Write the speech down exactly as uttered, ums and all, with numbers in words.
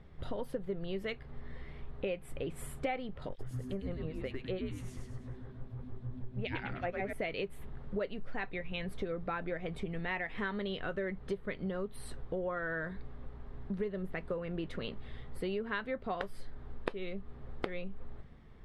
pulse of the music. It's a steady pulse in the music. It's, yeah, like I said, it's what you clap your hands to or bob your head to, no matter how many other different notes or rhythms that go in between. So you have your pulse, two, three,